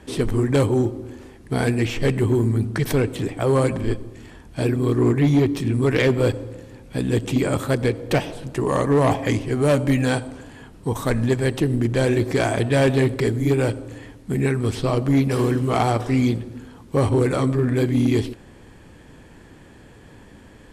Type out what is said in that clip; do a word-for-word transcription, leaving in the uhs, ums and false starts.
سبه له ما نشهده من كثرة الحوادث المرورية المرعبة التي أخذت تحت أرواح شبابنا، مخلفة بذلك أعدادا كبيرة من المصابين والمعاقين، وهو الأمر الذي